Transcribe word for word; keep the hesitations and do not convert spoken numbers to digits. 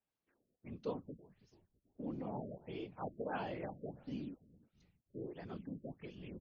Entonces, pues, uno eh, atrae a positivo. Eh, la notita que le